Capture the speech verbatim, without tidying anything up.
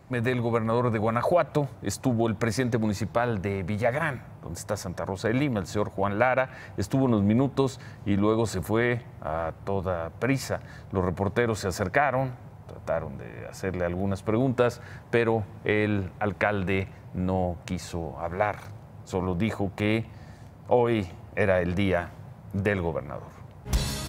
del gobernador de Guanajuato, estuvo el presidente municipal de Villagrán, donde está Santa Rosa de Lima, el señor Juan Lara, estuvo unos minutos y luego se fue a toda prisa. Los reporteros se acercaron, trataron de hacerle algunas preguntas, pero el alcalde no quiso hablar, solo dijo que hoy era el día del gobernador.